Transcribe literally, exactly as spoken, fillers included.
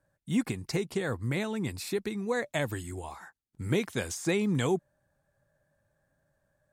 you can take care of mailing and shipping wherever you are. Make the same no